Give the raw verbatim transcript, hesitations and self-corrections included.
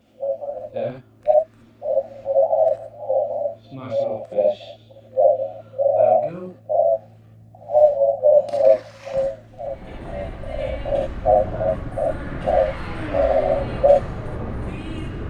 Yeah. Nice little fish. There we go.